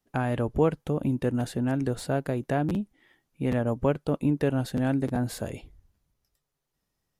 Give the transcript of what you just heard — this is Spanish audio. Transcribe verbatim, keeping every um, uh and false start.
Aeropuerto Internacional de Osaka Itami y el Aeropuerto Internacional de Kansai.